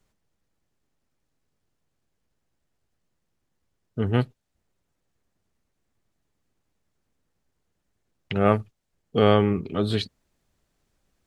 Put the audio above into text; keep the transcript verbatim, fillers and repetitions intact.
Mhm. Ja. Ähm, also ich